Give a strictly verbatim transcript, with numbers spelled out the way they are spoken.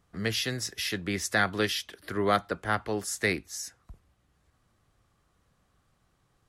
Missions should be established throughout the Papal States.